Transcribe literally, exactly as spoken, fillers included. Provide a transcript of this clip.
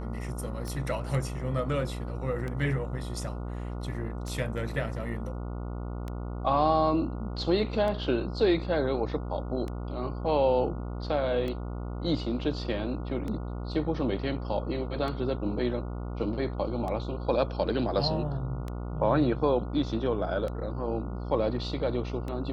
你是怎么去找到其中的乐趣的，或者说你为什么会去想就是选择这两项运动？啊、嗯，从一开始最一开始我是跑步，然后在疫情之前就几乎是每天跑，因为当时在准备着准备跑一个马拉松，后来跑了一个马拉松，哦、跑完以后疫情就来了，然后后来就膝盖就受伤，就